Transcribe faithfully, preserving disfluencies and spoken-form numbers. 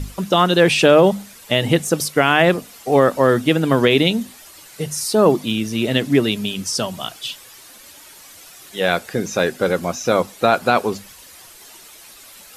jumped onto their show and hit subscribe or, or given them a rating, it's so easy and it really means so much. Yeah, I couldn't say it better myself. That that was